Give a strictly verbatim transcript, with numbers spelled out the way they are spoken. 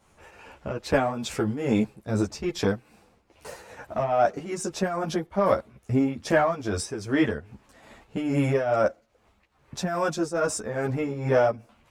a challenge for me as a teacher. Uh, he's a challenging poet. He challenges his reader. He uh, challenges us, and he uh,